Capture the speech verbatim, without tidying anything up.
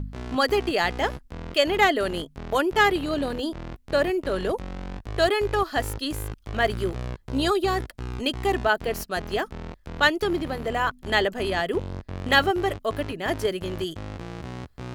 మొదటి ఆట కెనడాలోని ఒంటారియోలోని టొరంటోలో Toronto Huskies మరియు న్యూయార్క్ నిక్కర్ బాకర్స్ మధ్య పంతొమ్మిది వందల నలభై ఆరు నవంబర్ ఒకటిన జరిగింది.